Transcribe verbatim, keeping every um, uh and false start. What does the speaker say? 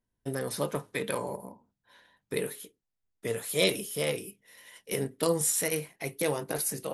de nosotros, pero, pero, he- pero heavy, heavy. Entonces hay que aguantarse todo